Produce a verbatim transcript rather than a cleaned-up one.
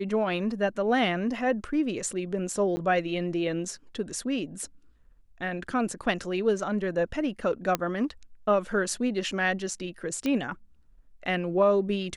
rejoined that the land had previously been sold by the Indians to the Swedes, and consequently was under the petticoat government of Her Swedish Majesty Christina, and woe be